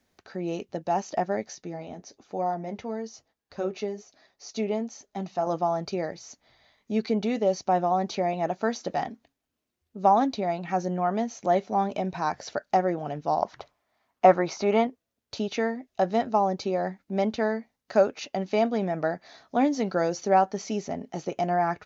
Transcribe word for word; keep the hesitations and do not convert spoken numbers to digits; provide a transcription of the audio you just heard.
create the best ever experience for our mentors, coaches, students, and fellow volunteers. You can do this by volunteering at a FIRST event. Volunteering has enormous lifelong impacts for everyone involved. Every student, teacher, event volunteer, mentor, coach, and family member learns and grows throughout the season as they interact